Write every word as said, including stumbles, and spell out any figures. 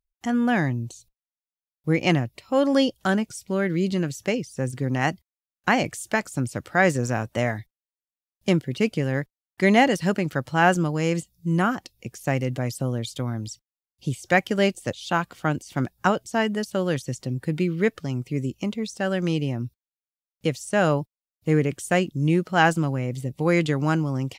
and learns. We're in a totally unexplored region of space, says Gurnett. I expect some surprises out there. In particular, Gurnett is hoping for plasma waves not excited by solar storms. He speculates that shock fronts from outside the solar system could be rippling through the interstellar medium. If so, they would excite new plasma waves that Voyager one will encounter